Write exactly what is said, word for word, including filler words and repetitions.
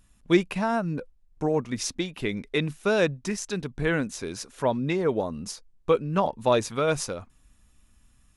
We can, broadly speaking, infer distant appearances from near ones, but not vice versa.